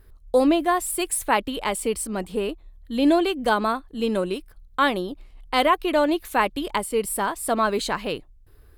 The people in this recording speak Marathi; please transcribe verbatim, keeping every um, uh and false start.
Omega six fatty ॲसिड्समध्ये linoleic gamma linoleic आणि ॲराकिडॉनिक फॅटी ॲसिडचा समावेश आहे.